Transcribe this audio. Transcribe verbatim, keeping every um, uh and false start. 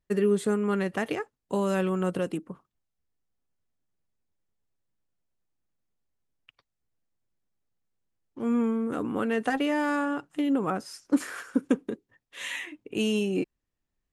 ¿Retribución monetaria o de algún otro tipo? Mm, monetaria, ahí nomás. Y